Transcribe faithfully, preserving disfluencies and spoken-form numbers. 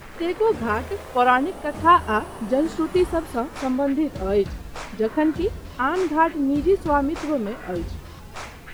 कतेको घाट पौराणिक कथा आ जनश्रुति सबसँ संबंधित अछि, जखन कि आन घाट निजी स्वामित्व में अछि।